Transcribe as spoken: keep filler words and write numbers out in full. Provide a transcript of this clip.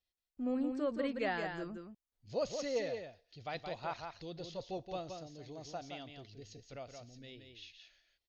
Muito obrigado. Você que vai torrar toda a sua poupança nos lançamentos desse próximo mês.